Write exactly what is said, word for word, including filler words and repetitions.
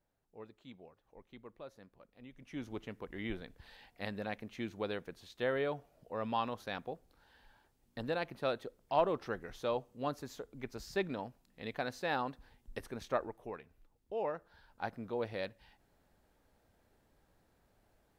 or the keyboard, or keyboard plus input, and you can choose which input you're using. And then I can choose whether if it's a stereo or a mono sample. And then I can tell it to auto trigger. So once it gets a signal, any kind of sound, it's going to start recording. Or I can go ahead